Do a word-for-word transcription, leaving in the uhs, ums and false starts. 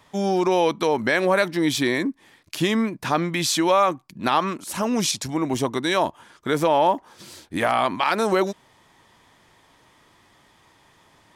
으로 또 맹활약 중이신 김담비 씨와 남상우 씨 두 분을 모셨거든요. 그래서 야 많은 외국